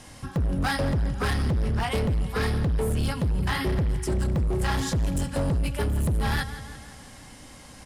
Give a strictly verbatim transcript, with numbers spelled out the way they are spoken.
Run, run, let it be fun. See you move on to the groove, dash into the moon becomes the sun.